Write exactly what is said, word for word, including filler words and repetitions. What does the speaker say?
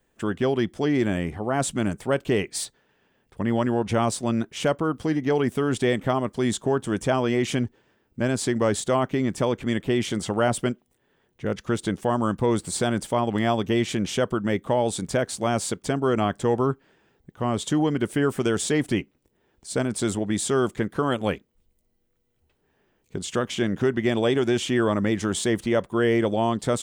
after a guilty plea in a harassment and threat case. twenty-one-year-old Jocelyn Shepard pleaded guilty Thursday in Common Pleas Court to retaliation, menacing by stalking, and telecommunications harassment. Judge Kristen Farmer imposed the sentence following allegations Shepard made calls and texts last September and October that caused two women to fear for their safety. The sentences will be served concurrently. Construction could begin later this year on a major safety upgrade along Tuscaloosa